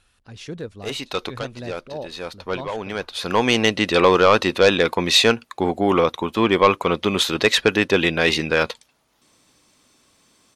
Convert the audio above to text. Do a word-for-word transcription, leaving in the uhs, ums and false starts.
Esitatud kandidaatide seast valib aunimetusse nominendid ja laureaadid välja komisjon, kuhu kuuluvad kultuurivaldkonna tunnustatud eksperdid ja linna esindajad.